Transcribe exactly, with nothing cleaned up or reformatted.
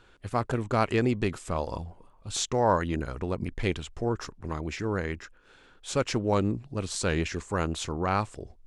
If I could have got any big fellow, a star, you know, to let me paint his portrait when I was your age, such a one, let us say, as your friend Sir Raffle,